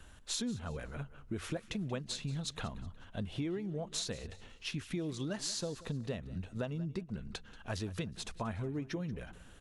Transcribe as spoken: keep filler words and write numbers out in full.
Soon, however, reflecting whence he has come, and hearing what's said, she feels less self-condemned than indignant, as evinced by her rejoinder.